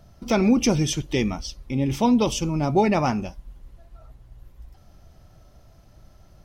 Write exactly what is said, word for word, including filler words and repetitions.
Me gustan muchos de sus temas, en el fondo son una buena banda.